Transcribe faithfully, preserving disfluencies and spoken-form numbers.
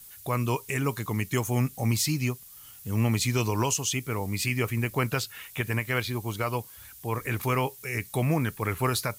cuando él lo que cometió fue un homicidio, un homicidio doloso, sí, pero homicidio a fin de cuentas, que tenía que haber sido juzgado por el fuero eh, común, por el fuero estatal.